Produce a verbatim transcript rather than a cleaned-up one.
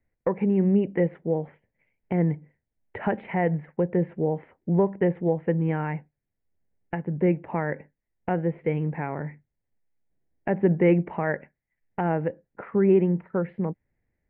Or can you meet this wolf and touch heads with this wolf, look this wolf in the eye? That's a big part of the staying power. That's a big part of creating personal